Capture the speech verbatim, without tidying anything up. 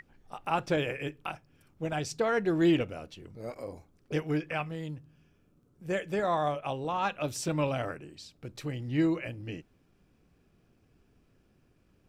I'll tell you, it, I, when I started to read about you, uh-oh, it was, I mean, there there are a lot of similarities between you and me.